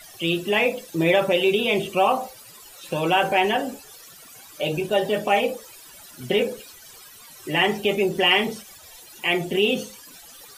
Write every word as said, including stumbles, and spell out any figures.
street light made of L E D and straw, solar panel, agriculture pipe, drip, landscaping plants and trees,